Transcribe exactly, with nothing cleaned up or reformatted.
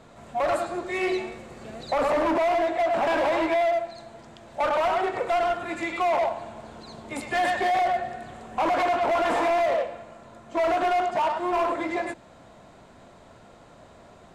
मनुस्मृति और संविधान लेकर खड़े रहेंगे और माननीय प्रधानमंत्री जी को इस देश के अलग अलग कोने से जो अलग अलग जाति और रिलीजन